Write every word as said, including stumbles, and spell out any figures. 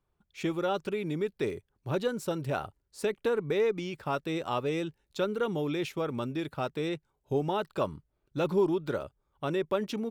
શિવરાત્રી નિમિત્તે, ભજન સંધ્યા, સેક્ટર બે બી ખાતે આવેલ, ચંદ્રમૌલેશ્વર મંદિર ખાતે, હોમાત્કમ, લઘુ રૂદ્ર, અને પંચમુખ